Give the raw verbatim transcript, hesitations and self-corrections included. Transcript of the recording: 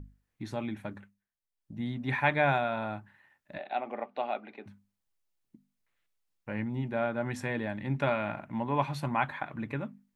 يصلي الفجر. دي دي حاجة آه، انا جربتها قبل كده. فاهمني؟ ده ده مثال يعني. انت الموضوع ده حصل معاك حق قبل كده؟